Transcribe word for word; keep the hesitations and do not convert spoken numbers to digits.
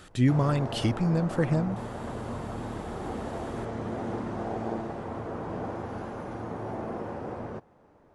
Do you mind keeping them for him?